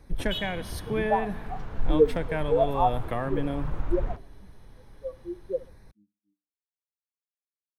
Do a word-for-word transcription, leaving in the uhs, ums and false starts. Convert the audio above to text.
Chuck out a squid. I'll chuck out a little uh, gar minnow.